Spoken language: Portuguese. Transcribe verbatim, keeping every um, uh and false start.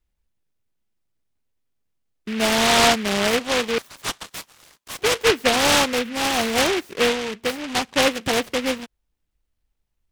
Não, não, eu vou ver. Muitos homens, não. Eu, eu tenho uma coisa, parece que a gente